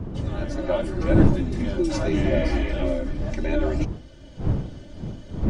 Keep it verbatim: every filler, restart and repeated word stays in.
Commander.